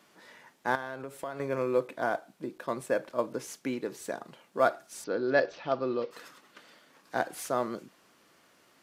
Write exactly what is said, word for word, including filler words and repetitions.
And we're finally going to look at the concept of the speed of sound. Right, so let's have a look at some